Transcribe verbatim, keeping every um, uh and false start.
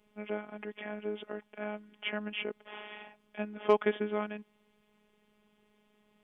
Canada under Canada's um, chairmanship, and the focus is on